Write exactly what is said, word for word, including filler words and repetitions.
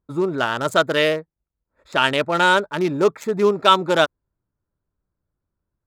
अजून ल्हान आसात रे? शाणेपणान आनी लक्ष दिवन काम करात.